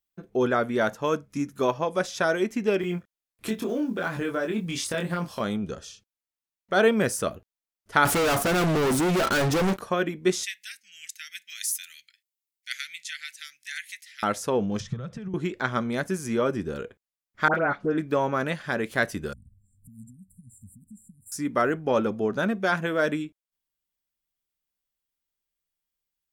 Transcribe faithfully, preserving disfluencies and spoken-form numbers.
اولویت‌ها، دیدگاه‌ها و شرایطی داریم که تو اون بهره‌وری بیشتری هم خواهیم داشت. برای مثال، تفریح رفتن موضوع یا انجام کاری به شدت مرتبط با اضطرابه. به همین جهت هم درک ترس‌ها و مشکلات روحی اهمیت زیادی داره. هر رفتاری دامنه حرکتی داره. برای بالا بردن بهره‌وری